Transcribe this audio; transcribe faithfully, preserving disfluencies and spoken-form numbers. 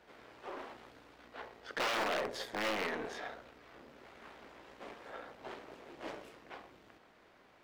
skylights, fans.